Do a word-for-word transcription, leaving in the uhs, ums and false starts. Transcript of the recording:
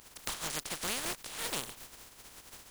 positively uncanny.